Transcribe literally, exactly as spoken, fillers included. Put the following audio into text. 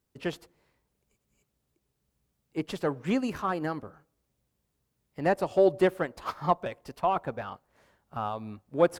It's just, it's just a really high number. And that's a whole different topic to talk about. Um, what's